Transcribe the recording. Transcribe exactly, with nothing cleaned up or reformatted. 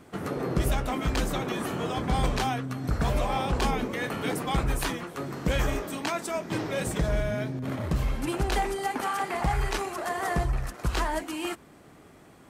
مين دلك على قلبه وقال حبيب